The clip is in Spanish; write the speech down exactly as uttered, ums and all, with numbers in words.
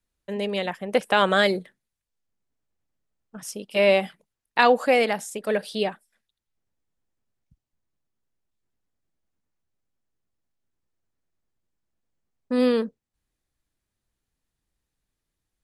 Pandemia, la gente estaba mal. Así que auge de la psicología. Mm,